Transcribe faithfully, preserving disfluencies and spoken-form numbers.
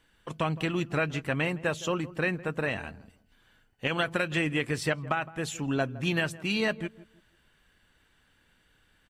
morto anche lui tragicamente a soli trentatré anni. È una tragedia che si abbatte sulla dinastia più